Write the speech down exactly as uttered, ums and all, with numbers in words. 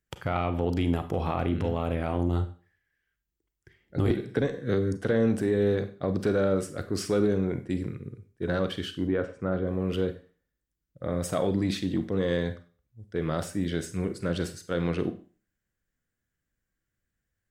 vody na pohári bola reálna. No trend je, alebo teda ako sledujem tých, tie najlepšie štúdia sa snažia možno sa odlíšiť úplne od tej masy, že snažia sa spraviť možno